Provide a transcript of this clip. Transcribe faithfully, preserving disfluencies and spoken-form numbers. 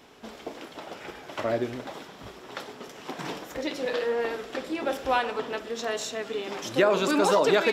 Правильно. Скажите, какие у вас планы вот на ближайшее время? Что я уже сказал, я